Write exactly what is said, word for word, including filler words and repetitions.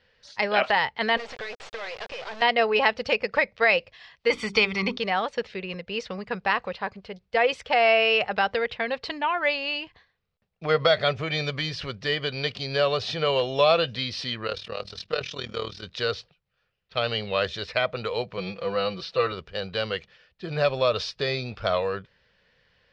I love that. And that is a great story. Okay, on that note, we have to take a quick break. This is David and Nikki Nellis with Foodie and the Beast. When we come back, we're talking to Daisuke about the return of Tonari. We're back on Foodie and the Beast with David and Nikki Nellis. You know, a lot of D C restaurants, especially those that just, timing-wise, just happened to open around the start of the pandemic, didn't have a lot of staying power.